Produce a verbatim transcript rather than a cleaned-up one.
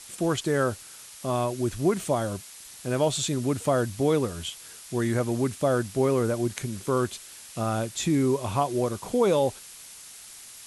forced air uh, with wood fire, and I've also seen wood-fired boilers where you have a wood-fired boiler that would convert uh, to a hot water coil.